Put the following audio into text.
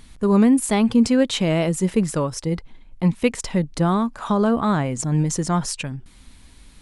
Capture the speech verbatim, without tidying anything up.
The woman sank into a chair as if exhausted and fixed her dark, hollow eyes on Missus Ostrom.